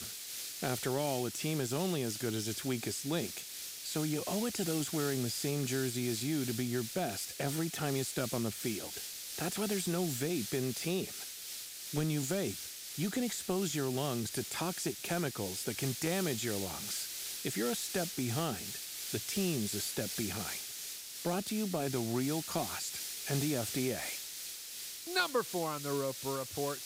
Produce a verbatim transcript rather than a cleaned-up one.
After all, a team is only as good as its weakest link, so you owe it to those wearing the same jersey as you to be your best every time you step on the field. That's why there's no vape in team. When you vape, you can expose your lungs to toxic chemicals that can damage your lungs. If you're a step behind, the team's a step behind. Brought to you by The Real Cost and the F D A. Number four on the Roper Report.